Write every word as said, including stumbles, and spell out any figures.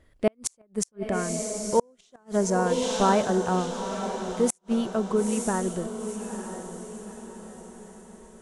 Then said the Sultan, O Shahrazad, by Allah, this be a goodly parable.